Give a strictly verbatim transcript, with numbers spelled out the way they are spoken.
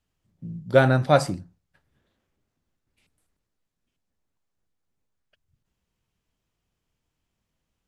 ganan fácil.